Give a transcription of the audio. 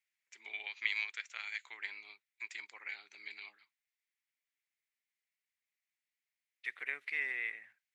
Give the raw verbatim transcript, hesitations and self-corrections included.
Tipo, vos mismo te estás descubriendo en tiempo real también ahora. Yo creo que